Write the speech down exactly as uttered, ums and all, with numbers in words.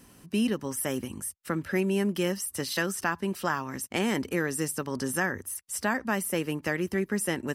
Beatable savings, from premium gifts to show-stopping flowers and irresistible desserts. Start by saving thirty-three percent with